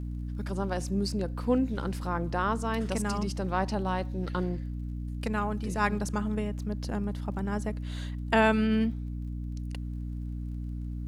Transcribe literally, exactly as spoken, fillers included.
Ich wollte gerade sagen, weil es müssen ja Kundenanfragen da sein, dass genau. die dich dann weiterleiten an... Genau, und die sagen, das machen wir jetzt mit, äh, mit Frau Banasek. Ähm,